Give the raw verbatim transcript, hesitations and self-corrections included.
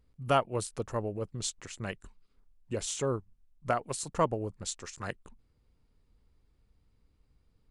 That was the trouble with Mister Snake. Yes, sir, that was the trouble with Mister Snake.